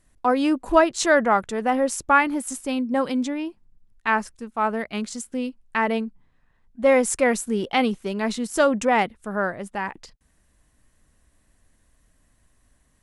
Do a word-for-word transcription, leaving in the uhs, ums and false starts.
"Are you quite sure, doctor, that her spine has sustained no injury?" asked the father anxiously, adding, "There is scarcely anything I should so dread for her as that."